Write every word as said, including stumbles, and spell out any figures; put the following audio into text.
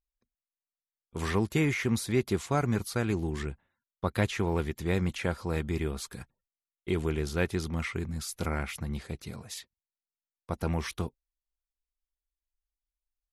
В желтеющем свете фар мерцали лужи, покачивала ветвями чахлая березка, и вылезать из машины страшно не хотелось, потому что